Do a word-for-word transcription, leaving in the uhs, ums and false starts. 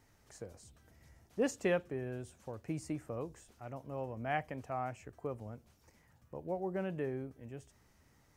access. This tip is for P C folks. I don't know of a Macintosh equivalent, but what we're going to do in just